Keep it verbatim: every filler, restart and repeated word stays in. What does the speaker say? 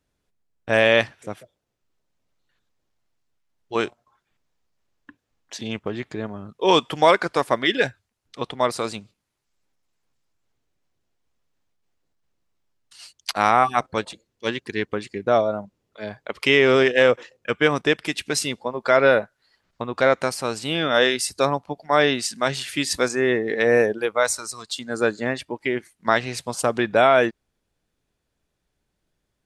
É, tá- Oi. Sim, pode crer, mano. Ô, tu mora com a tua família? Ou tu mora sozinho? Ah, pode, pode crer, pode crer, da hora, mano. É, é porque eu, eu, eu perguntei porque, tipo assim, quando o cara, quando o cara tá sozinho, aí se torna um pouco mais, mais difícil fazer, é, levar essas rotinas adiante, porque mais responsabilidade.